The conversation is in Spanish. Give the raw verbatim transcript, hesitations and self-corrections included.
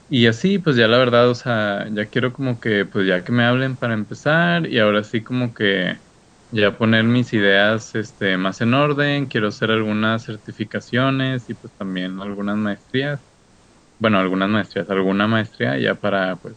Y así, pues ya la verdad, o sea, ya quiero como que, pues ya que me hablen para empezar y ahora sí como que ya poner mis ideas este, más en orden, quiero hacer algunas certificaciones y pues también algunas maestrías, bueno, algunas maestrías, alguna maestría ya para pues